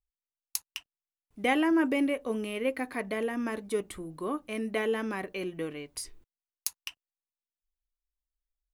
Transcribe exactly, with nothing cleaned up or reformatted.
Dala ma bende ong'ere kaka dala mar jotugo en dala mar Eldoret.